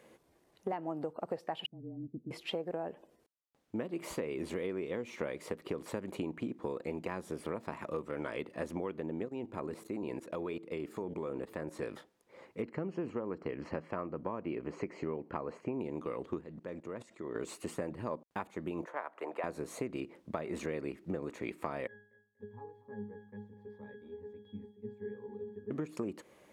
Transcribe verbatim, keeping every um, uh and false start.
Lemondok a köztársasági elnöki tisztségről. Medics say Israeli airstrikes have killed seventeen people in Gaza's Rafah overnight as more than a million Palestinians await a full-blown offensive. It comes as relatives have found the body of a six-year-old Palestinian girl who had begged rescuers to send help after being trapped in Gaza City by Israeli military fire. The Palestine Red Crescent Society has accused Israel of deliberately